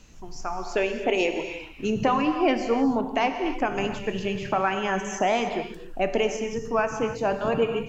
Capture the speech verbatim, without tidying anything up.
função ao seu emprego. Então, em resumo, tecnicamente, para a gente falar em assédio, é preciso que o assediador ele